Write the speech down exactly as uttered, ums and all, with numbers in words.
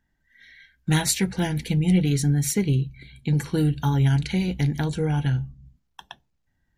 Master-planned communities in the city include Aliante and Eldorado.